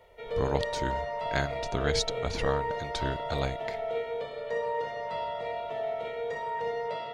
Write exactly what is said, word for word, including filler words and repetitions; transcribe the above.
Rorotu and the rest are thrown into a lake.